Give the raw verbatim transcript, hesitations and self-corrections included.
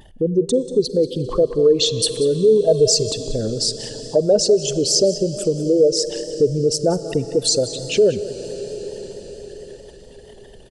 When the Duke was making preparations for a new embassy to Paris, a message was sent him from Louis that he must not think of such a journey.